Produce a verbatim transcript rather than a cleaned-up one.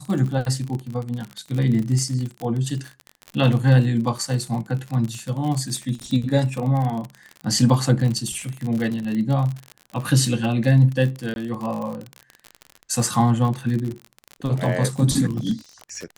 le Classico qui va venir, parce que là, il est décisif pour le titre. Là, le Real et le Barça, ils sont à quatre points de différence. C'est celui qui gagne sûrement. Enfin, si le Barça gagne, c'est sûr qu'ils vont gagner la Liga. Après, si le Real gagne, peut-être, il euh, y aura. Ça sera un jeu entre les deux. Toi, t'en ouais, penses quoi de ce match? C'est